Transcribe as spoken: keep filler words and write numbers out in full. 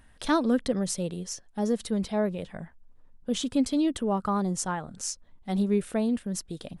Count looked at Mercedes, as if to interrogate her, but she continued to walk on in silence, and he refrained from speaking.